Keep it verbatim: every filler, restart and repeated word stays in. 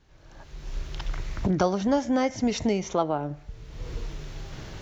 должна знать смешные слова